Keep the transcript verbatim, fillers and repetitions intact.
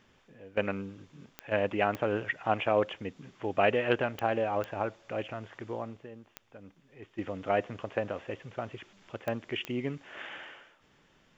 wenn man äh, die Anzahl anschaut, mit, wo beide Elternteile außerhalb Deutschlands geboren sind, dann ist sie von dreizehn Prozent auf sechsundzwanzig Prozent gestiegen.